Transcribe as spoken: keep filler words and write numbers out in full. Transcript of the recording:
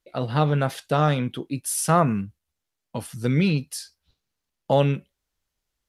I'll have enough time to eat some of the meat on